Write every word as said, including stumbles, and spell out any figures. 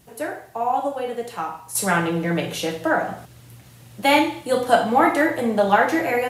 dirt all the way to the top, surrounding your makeshift burrow. Then you'll put more dirt in the larger area